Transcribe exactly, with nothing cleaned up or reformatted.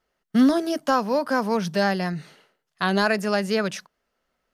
Но не того, кого ждали. Она родила девочку.